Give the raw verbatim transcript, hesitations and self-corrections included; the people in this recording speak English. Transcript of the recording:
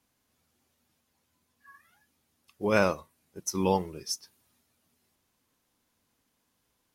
Well, it's a long list.